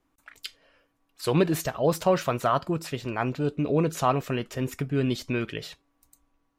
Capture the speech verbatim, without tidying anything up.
Somit ist der Austausch von Saatgut zwischen Landwirten ohne Zahlung von Lizenzgebühren nicht möglich.